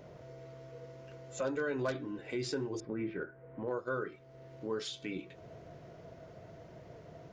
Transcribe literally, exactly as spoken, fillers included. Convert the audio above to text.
Thunder and lighten, hasten with leisure, more hurry, worse speed.